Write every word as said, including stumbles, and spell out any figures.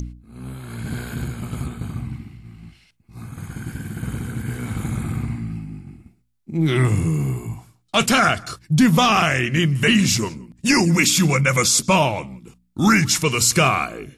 Attack! Divine invasion! You wish you were never spawned! Reach for the sky!